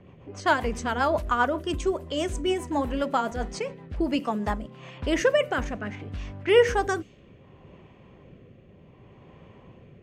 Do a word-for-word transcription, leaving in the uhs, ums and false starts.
চার এছাড়াও আরও কিছু এসবিএস মডেলও পাওয়া যাচ্ছে খুবই কম দামে। এসবের পাশাপাশি ত্রিশ শতাংশ